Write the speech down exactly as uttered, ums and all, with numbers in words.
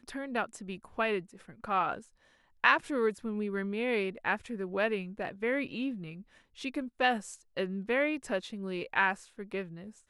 turned out to be quite a different cause. Afterwards, when we were married, after the wedding, that very evening, she confessed and very touchingly asked forgiveness.